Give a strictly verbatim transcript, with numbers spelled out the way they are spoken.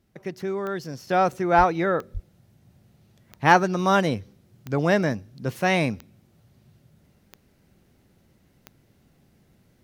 tours and stuff throughout Europe, having the money, the women, the fame.